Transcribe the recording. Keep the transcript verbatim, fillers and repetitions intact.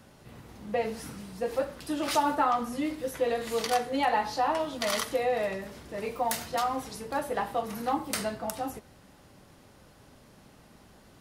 Ben, vous n'êtes pas toujours pas entendu, puisque là, vous revenez à la charge, mais est-ce que euh, vous avez confiance? Je ne sais pas, c'est la force du nombre qui vous donne confiance.